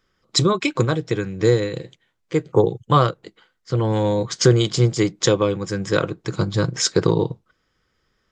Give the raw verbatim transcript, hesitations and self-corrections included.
自分は結構慣れてるんで、結構、まあ、その、普通に一日で行っちゃう場合も全然あるって感じなんですけど、